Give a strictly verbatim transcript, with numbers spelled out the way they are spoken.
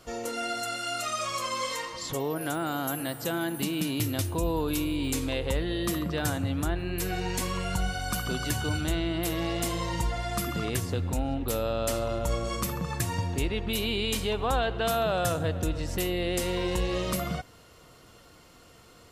सोना न चांदी न कोई महल जाने मन, तुझको मैं दे सकूँगा। फिर भी ये वादा है तुझसे,